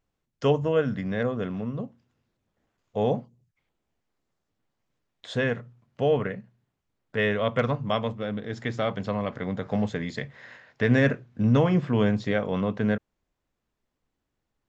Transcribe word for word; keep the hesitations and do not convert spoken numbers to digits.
todo el dinero del mundo o ser pobre, pero, ah, perdón, vamos, es que estaba pensando en la pregunta, ¿cómo se dice? Tener no influencia o no tener